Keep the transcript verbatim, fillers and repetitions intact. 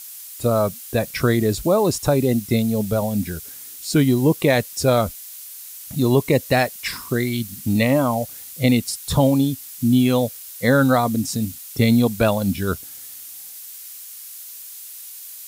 uh, that trade, as well as tight end Daniel Bellinger. So you look at uh, you look at that trade now, and it's Tony, Neal, Aaron Robinson, Daniel Bellinger.